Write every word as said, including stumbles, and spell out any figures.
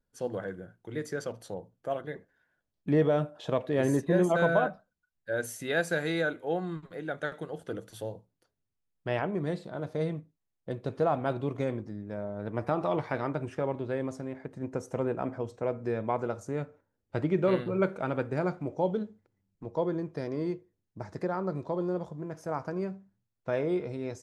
اقتصاد لوحدها، كليه سياسه واقتصاد، تعرف ليه؟ ليه بقى شربت يعني الاثنين لهم علاقه السياسه ببعض؟ السياسه هي الام ان لم تكن اخت الاقتصاد. ما يا عم ماشي انا فاهم. انت بتلعب معاك دور جامد ال- لما انت عندك اقول لك حاجه، عندك مشكله برضو زي مثلا ايه حته انت استيراد القمح واستيراد بعض الاغذيه. فتيجي الدوله بتقول امم. لك انا بديها لك مقابل، مقابل انت يعني ايه، بعد كده عندك مقابل ان انا باخد منك سلعه تانيه. فايه هي